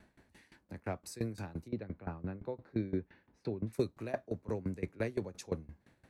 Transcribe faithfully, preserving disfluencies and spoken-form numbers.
นะครับซึ่งสถานที่ดังกล่าวนั้นก็คือศูนย์ฝึกและอบรมเด็กและเยาวชน